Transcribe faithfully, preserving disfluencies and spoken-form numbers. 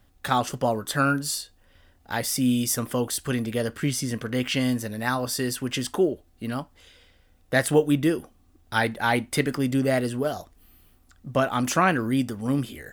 college football returns. I see some folks putting together preseason predictions and analysis, which is cool, you know. That's what we do. I, I typically do that as well. But I'm trying to read the room here.